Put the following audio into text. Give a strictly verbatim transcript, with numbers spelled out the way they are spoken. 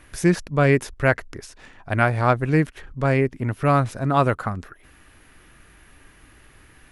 subsist by its practice, and I have lived by it in France and other countries.